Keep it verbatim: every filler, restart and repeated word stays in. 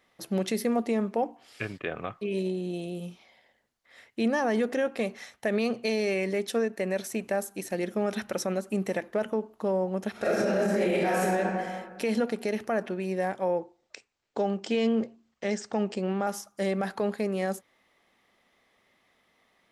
muchísimo tiempo entiendo. y, y nada, yo creo que también eh, el hecho de tener citas y salir con otras personas, interactuar con, con otras personas, te hace ver qué es lo que quieres para tu vida o qu- con quién es con quien más, eh, más congenias